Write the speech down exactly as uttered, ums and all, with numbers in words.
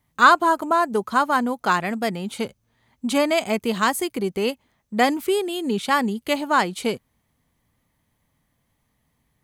આ ભાગમાં દુખાવાનું કારણ બને છે, જેને ઐતિહાસિક રીતે ડનફીની નિશાની કહેવાય છે.